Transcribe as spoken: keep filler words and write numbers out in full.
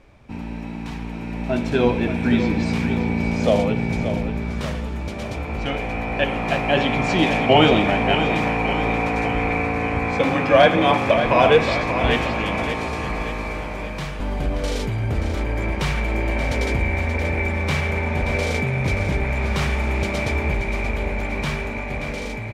until it freezes. Solid, solid, solid. So as you can see, it's boiling right now. So we're driving off the hottest nitrogen.